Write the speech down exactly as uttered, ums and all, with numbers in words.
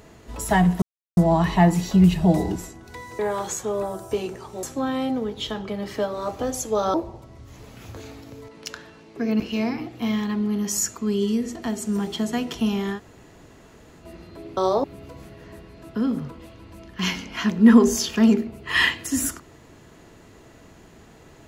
side of the wall has huge holes. There are also big holes line, which I'm gonna fill up as well. We're gonna here, and I'm gonna squeeze as much as I can. Oh, ooh, I have no strength to squeeze.